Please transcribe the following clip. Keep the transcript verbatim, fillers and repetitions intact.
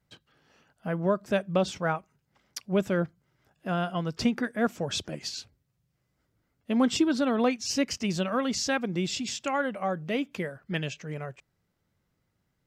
I worked that bus route with her uh, on the Tinker Air Force Base. And when she was in her late sixties and early seventies, she started our daycare ministry in our church.